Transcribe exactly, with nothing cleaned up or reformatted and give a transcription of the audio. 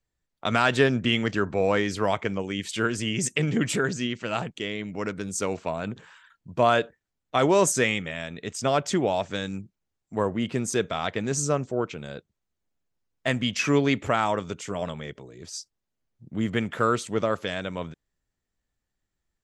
Imagine being with your boys, rocking the Leafs jerseys in New Jersey for that game. Would have been so fun. But I will say, man, it's not too often where we can sit back, and this is unfortunate, and be truly proud of the Toronto Maple Leafs. We've been cursed with our fandom of